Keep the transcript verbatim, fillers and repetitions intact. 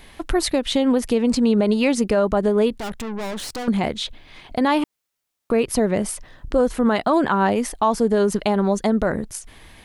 A prescription was given to me many years ago by the late Doctor Walsh Stonehenge, and I had great service, both for my own eyes, also those of animals and birds.